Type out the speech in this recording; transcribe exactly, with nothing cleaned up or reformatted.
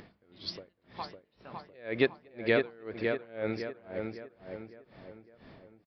It was just like, just like yeah, get together with the other friends, friends, friends, friends.